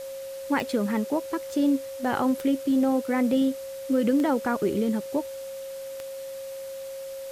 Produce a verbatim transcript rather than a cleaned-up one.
Ngoại trưởng Hàn Quốc Park Jin và ông Filipino Grandi, người đứng đầu cao ủy Liên Hợp Quốc